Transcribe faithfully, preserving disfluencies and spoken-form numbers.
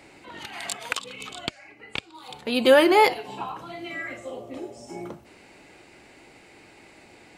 Are you doing it?